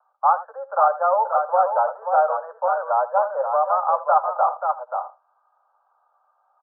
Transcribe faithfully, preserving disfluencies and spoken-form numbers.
આશ્રિત રાજાઓ અથવા જાગીરદારોને પણ રાજા કહેવામાં આવતા હતા.